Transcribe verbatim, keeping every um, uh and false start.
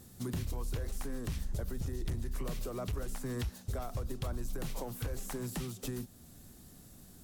With the boss Xing, every day in the club, dollar pressing. Got all the banners, them confessing. Zeus J